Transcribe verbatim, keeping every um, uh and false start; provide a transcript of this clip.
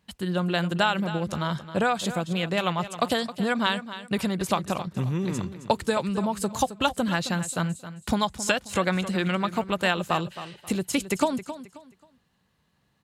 i de länder där de här båtarna rör sig för att meddela om att okej, okay, nu är de här, nu kan ni beslagta dem. Mm. Liksom. Och de, de har också kopplat den här tjänsten på något sätt, fråga mig inte hur, men de har kopplat det i alla fall till ett Twitterkonto